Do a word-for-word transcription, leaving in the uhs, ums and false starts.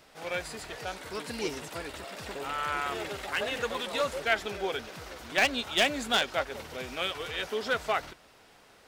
Российских танков. Кто-то лезет, смотри, что-то все. А, они это будут делать в каждом городе. Я не, я не знаю, как это произойдет, но это уже факт.